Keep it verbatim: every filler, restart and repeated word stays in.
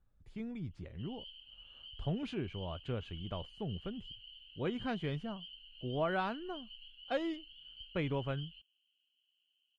听力减弱。同事说这是一道送分题，我一看选项，果然呢 A 贝多芬